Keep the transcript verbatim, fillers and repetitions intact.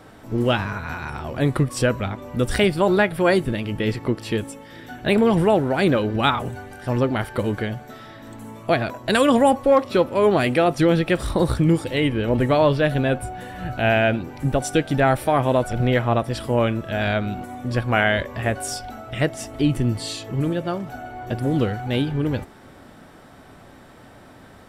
Wauw. En cooked zebra. Dat geeft wel lekker veel eten, denk ik, deze cooked shit. En ik heb ook nog raw rhino. Wauw. Gaan we dat ook maar even koken. Oh ja. En ook nog raw pork chop. Oh my god, jongens. Ik heb gewoon genoeg eten. Want ik wou al zeggen net... Um, dat stukje daar, Far Haddad en Neer Haddad, is gewoon... Um, zeg maar het... Het etens... Hoe noem je dat nou? Het wonder. Nee, hoe noem je dat?